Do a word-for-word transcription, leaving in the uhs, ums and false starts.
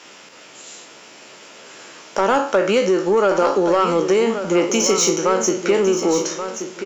Парад Победы города Улан-Удэ, две тысячи двадцать первый год.